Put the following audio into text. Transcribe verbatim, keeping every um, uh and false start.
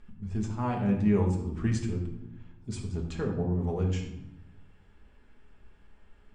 With his high ideals of the priesthood, this was a terrible revelation.